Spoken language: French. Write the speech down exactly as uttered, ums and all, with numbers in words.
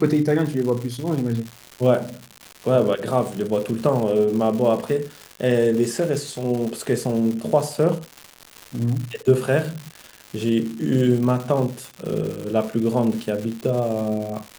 Côté italien, tu les vois plus souvent, j'imagine. Ouais, ouais, bah grave, je les vois tout le temps. Euh, ma bon, après, euh, les sœurs, elles sont, parce qu'elles sont trois sœurs Mhm. et deux frères. J'ai eu ma tante, euh, la plus grande, qui habite à